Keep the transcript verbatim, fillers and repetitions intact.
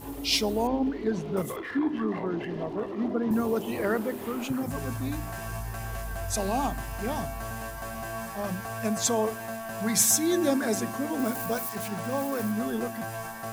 Shalom is the Hebrew version of it. Anybody know what the Arabic version of it would be? Salam, yeah. Um, and so we see them as equivalent, but if you go and really look at